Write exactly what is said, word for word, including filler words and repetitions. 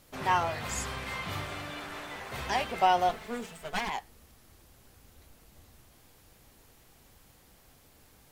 dollars. I could buy a lot of proof for that.